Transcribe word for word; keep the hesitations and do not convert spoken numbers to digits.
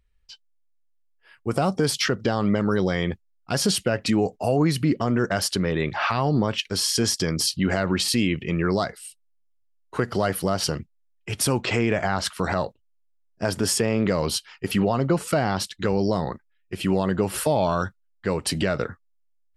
Without this trip down memory lane, I suspect you will always be underestimating how much assistance you have received in your life. Quick life lesson. It's okay to ask for help. As the saying goes, if you want to go fast, go alone. If you want to go far, go together.